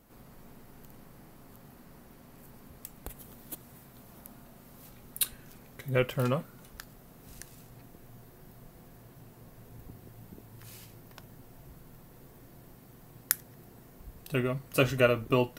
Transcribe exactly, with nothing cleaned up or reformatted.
Okay, gotta turn it on. There you go. It's actually got a built